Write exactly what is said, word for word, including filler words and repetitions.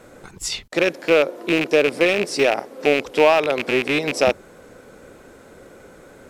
Cred că intervenția punctuală în privința